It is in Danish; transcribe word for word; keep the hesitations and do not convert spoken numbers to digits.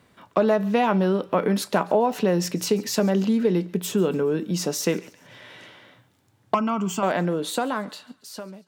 Og lad være med at ønske dig overfladiske ting, som alligevel ikke betyder noget i sig selv. Og når du så er nået så langt, som at